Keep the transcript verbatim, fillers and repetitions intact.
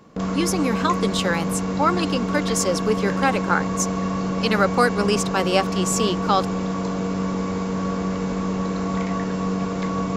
using your health insurance, or making purchases with your credit cards. In a report released by the F T C called